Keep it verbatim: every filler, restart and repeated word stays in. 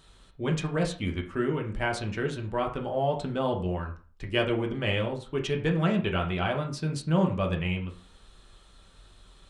went to rescue the crew and passengers and brought them all to Melbourne, together with the mails, which had been landed on the island since known by the name